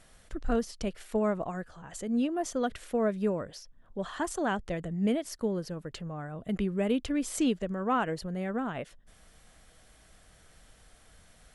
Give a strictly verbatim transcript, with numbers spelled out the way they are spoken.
propose to take four of our class, and you must select four of yours. We'll hustle out there the minute school is over tomorrow and be ready to receive the marauders when they arrive.